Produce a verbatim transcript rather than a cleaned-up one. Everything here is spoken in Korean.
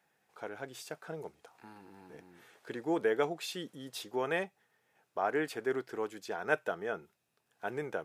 역할을 하기 시작하는 겁니다. 음. 네. 그리고 내가 혹시 이 직원의 말을 제대로 들어주지 않았다면 않는다면